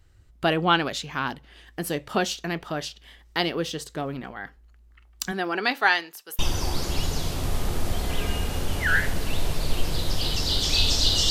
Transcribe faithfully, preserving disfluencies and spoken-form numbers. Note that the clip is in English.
but I wanted what she had. And so I pushed and I pushed and it was just going nowhere. And then one of my friends was